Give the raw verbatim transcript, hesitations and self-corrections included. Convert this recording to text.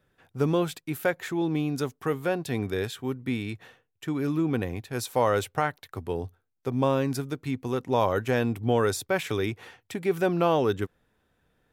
The most effectual means of preventing this would be to illuminate, as far as practicable, the minds of the people at large, and, more especially, to give them knowledge of